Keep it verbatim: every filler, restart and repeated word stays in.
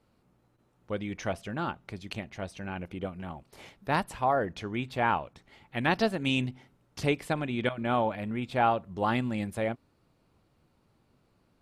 whether you trust or not, because you can't trust or not if you don't know. That's hard to reach out. And that doesn't mean take somebody you don't know and reach out blindly and say,